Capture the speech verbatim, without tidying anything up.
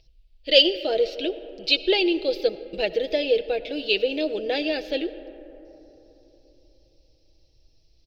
Rain ఫారెస్ట్లో zip lining కోసం భద్రతా ఏర్పాట్లు ఏవైనా ఉన్నాయా అసలు?